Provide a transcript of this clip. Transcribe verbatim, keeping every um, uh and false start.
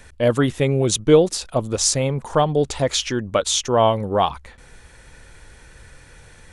Everything was built of the same crumble-textured but strong rock.